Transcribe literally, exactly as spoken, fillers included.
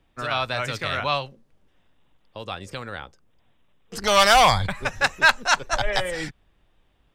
So, oh, that's oh, okay. Well, hold on. He's coming around. What's going on? Hey.